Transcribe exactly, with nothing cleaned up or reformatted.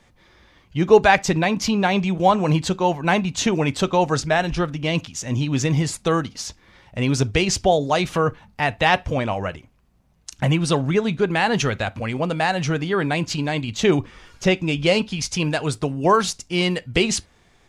You go back to nineteen ninety-one when he took over, ninety-two when he took over as manager of the Yankees, and he was in his thirties. And he was a baseball lifer at that point already. And he was a really good manager at that point. He won the Manager of the Year in nineteen ninety-two, taking a Yankees team that was the worst in baseball.